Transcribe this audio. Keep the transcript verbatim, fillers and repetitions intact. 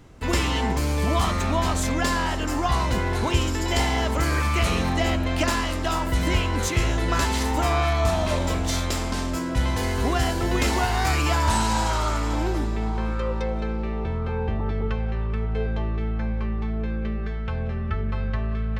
Queen, what was right and wrong? We never gave that kind of thing too much thought when we were young.